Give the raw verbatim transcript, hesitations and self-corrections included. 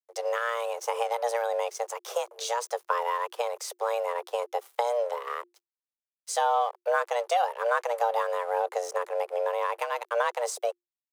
denying and saying, hey, that doesn't really make sense. I can't justify that. I can't explain that. I can't defend that. So I'm not going to do it. I'm not going to go down that road because it's not going to make me money. I, I'm not, I'm not going to speak